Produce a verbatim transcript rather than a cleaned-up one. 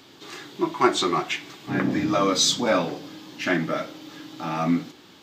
Not quite so much. I have the lower swell chamber. Um,